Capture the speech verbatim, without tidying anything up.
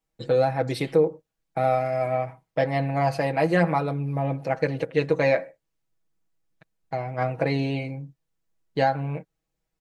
Setelah habis itu eh pengen ngerasain aja malam-malam terakhir di Jogja itu kayak eh, ngangkring yang